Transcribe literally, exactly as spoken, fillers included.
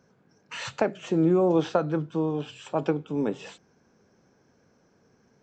Stai puțin, eu sunt adeptul sfatului tău mesej.